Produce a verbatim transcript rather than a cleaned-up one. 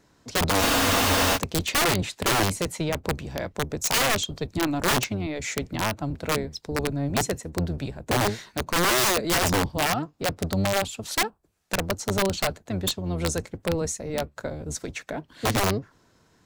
Я думаю, такий челендж, три місяці я побігаю. Я пообіцяла, що до дня народження я щодня, там, три з половиною місяці буду бігати. Коли я змогла, я подумала, що все, треба це залишати. Тим більше воно вже закріпилося як звичка.